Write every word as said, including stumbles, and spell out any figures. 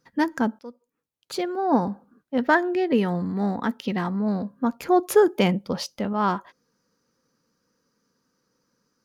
なんかどっちも、エヴァンゲリオンもアキラも、ま、共通点としては